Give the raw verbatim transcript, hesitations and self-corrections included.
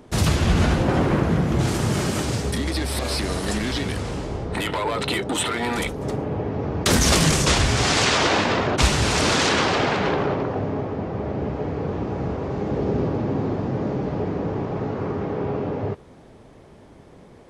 Двигатель в форсированном режиме. Неполадки устранены.